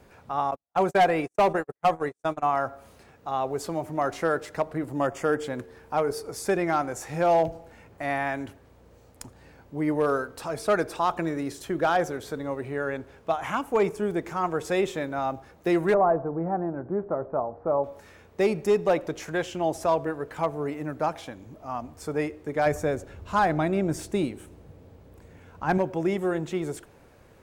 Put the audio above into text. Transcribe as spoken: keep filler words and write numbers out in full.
Uh, I was at a Celebrate Recovery seminar uh, with someone from our church, a couple people from our church, and I was sitting on this hill, and we were, t- I started talking to these two guys that are sitting over here, and about halfway through the conversation, um, they realized that we hadn't introduced ourselves. So they did like the traditional Celebrate Recovery introduction. Um, so they, the guy says, "Hi, my name is Steve. I'm a believer in Jesus.